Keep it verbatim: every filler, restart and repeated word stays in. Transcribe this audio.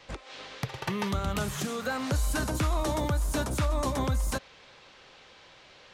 منم شدم مثل تو مثل تو مثل